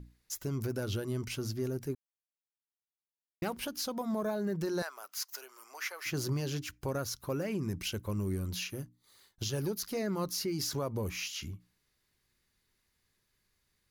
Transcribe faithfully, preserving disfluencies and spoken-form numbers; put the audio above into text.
z tym wydarzeniem przez wiele tygodni. Miał przed sobą moralny dylemat, z którym musiał się zmierzyć po raz kolejny, przekonując się, że ludzkie emocje i słabości